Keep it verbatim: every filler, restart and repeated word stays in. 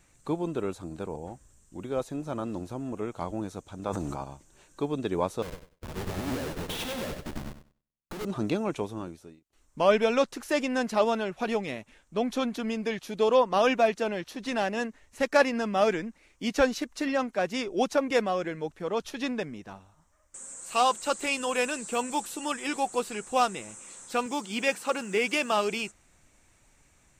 그분들을 상대로 우리가 생산한 농산물을 가공해서 판다든가 그분들이 와서 그런 환경을 조성하기 위해서 마을별로 특색 있는 자원을 활용해 농촌 주민들 주도로 마을 발전을 추진하는 색깔 있는 마을은 이천십칠 년까지 오천 개 마을을 목표로 추진됩니다. 사업 첫 해인 올해는 경북 이십칠 곳을 포함해 전국 이백삼십사 개 마을이